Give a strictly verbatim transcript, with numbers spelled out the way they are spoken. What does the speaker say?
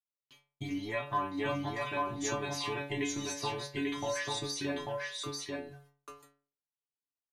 Il y a un lien entre la consommation et l'existence et les branches sociales.